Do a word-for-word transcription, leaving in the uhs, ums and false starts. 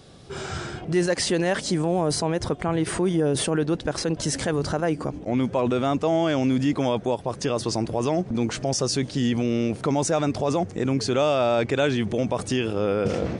des actionnaires qui vont s'en mettre plein les fouilles sur le dos de personnes qui se crèvent au travail, quoi. On nous parle de vingt ans et on nous dit qu'on va pouvoir partir à soixante-trois ans. Donc je pense à ceux qui vont commencer à vingt-trois ans. Et donc ceux-là, à quel âge ils pourront partir euh,